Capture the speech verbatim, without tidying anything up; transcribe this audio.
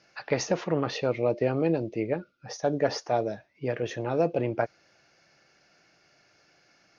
Aquesta formació relativament antiga ha estat gastada i erosionada per impactes.